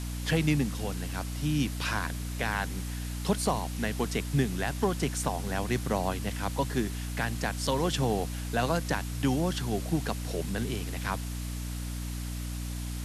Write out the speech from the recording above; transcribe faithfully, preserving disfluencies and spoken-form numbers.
เทรนนีหนึ่งคนนะครับที่ผ่านการทดสอบในโปรเจกต์หนึ่งและโปรเจกต์สองแล้วเรียบร้อยนะครับก็คือการจัดโซโล่โชว์แล้วก็จัดดูโอโชว์คู่กับผมนั่นเองนะครับ